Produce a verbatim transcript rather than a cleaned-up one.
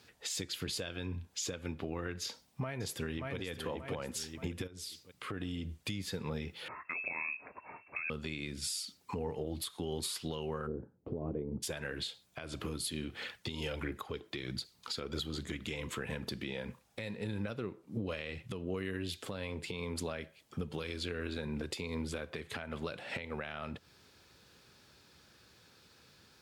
six for seven, seven boards, minus three, minus but he had twelve three, points. Three, he does pretty decently. These more old school, slower plotting centers as opposed to the younger, quick dudes. So this was a good game for him to be in. And in another way, the Warriors playing teams like the Blazers and the teams that they've kind of let hang around